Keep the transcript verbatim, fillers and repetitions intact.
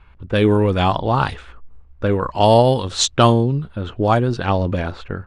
but they were without life. They were all of stone, as white as alabaster,